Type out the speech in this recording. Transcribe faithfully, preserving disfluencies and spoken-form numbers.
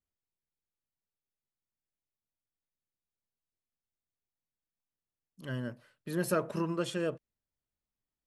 Aynen. Biz mesela kurumda şey